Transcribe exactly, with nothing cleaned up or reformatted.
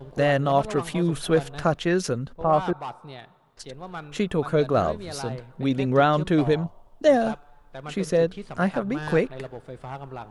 Then, after a few swift touches and passes, she took her gloves and, wheeling round to him, "There," she said, "I have been quick."